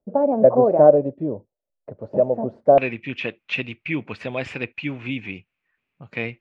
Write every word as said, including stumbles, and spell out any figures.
Impari ancora. È gustare di più, che possiamo esatto. gustare di più, c'è, c'è di più, possiamo essere più vivi, ok?